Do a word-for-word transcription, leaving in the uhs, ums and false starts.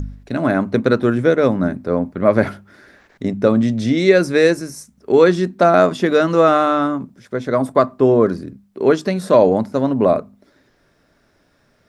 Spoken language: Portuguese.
que não é uma temperatura de verão, né? Então, primavera. Então, de dia, às vezes, hoje tá chegando a, acho que vai chegar uns quatorze. Hoje tem sol, ontem tava nublado.